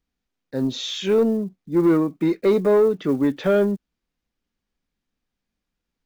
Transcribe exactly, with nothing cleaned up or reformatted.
and soon you will be able to return